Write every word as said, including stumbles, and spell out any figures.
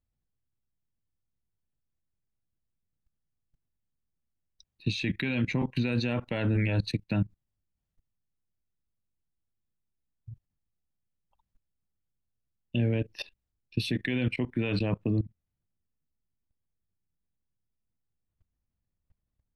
Teşekkür ederim. Çok güzel cevap verdin gerçekten. Evet. Teşekkür ederim. Çok güzel cevapladın.